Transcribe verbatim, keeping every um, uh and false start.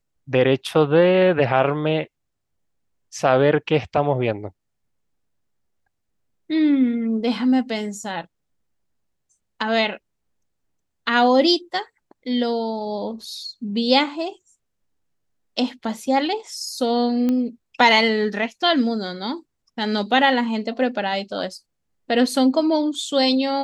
Derecho de dejarme saber qué estamos viendo. Mm, déjame pensar. A ver, ahorita los viajes espaciales son para el resto del mundo, ¿no? O sea, no para la gente preparada y todo eso. Pero son como un sueño